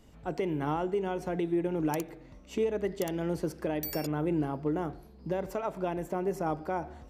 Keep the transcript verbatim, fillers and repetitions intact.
ਅਤੇ ਨਾਲ ਦੀ ਨਾਲ ਸਾਡੀ ਵੀਡੀਓ ਨੂੰ ਲਾਈਕ, ਸ਼ੇਅਰ ਅਤੇ ਚੈਨਲ ਨੂੰ ਸਬਸਕ੍ਰਾਈਬ ਕਰਨਾ ਵੀ ਨਾ ਭੁੱਲਣਾ। दरअसल अफगानिस्तान के साबका